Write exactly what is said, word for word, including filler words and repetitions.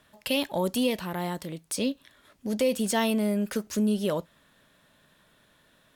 어떻게 어디에 달아야 될지, 무대 디자인은 극 분위기 어